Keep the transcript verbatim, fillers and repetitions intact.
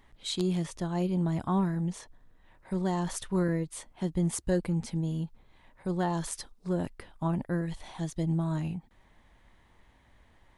She has died in my arms. Her last words have been spoken to me. Her last look on earth has been mine.